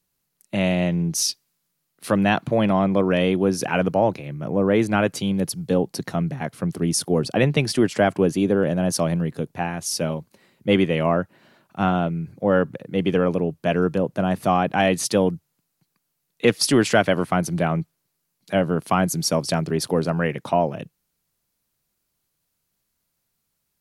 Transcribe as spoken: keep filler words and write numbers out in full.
And from that point on, Luray was out of the ballgame. Luray's not a team that's built to come back from three scores. I didn't think Stuart Straft was either, and then I saw Henry Cook pass, so maybe they are. Um, or maybe they're a little better built than I thought. I still, if Stuart Straft ever finds them down, ever finds themselves down three scores, I'm ready to call it.